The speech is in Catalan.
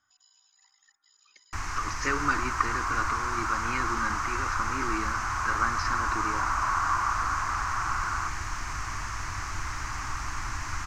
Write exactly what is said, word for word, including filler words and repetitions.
El seu marit era pretor i venia d'una antiga família de rang senatorial.